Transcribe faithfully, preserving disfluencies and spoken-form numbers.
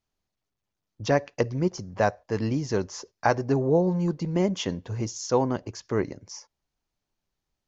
Jack admitted that the lizards added a whole new dimension to his sauna experience.